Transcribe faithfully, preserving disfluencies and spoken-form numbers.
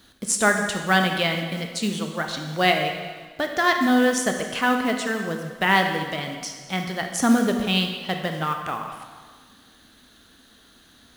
It started to run again in its usual rushing way, but Dot noticed that the cowcatcher was badly bent and that some of the paint had been knocked off.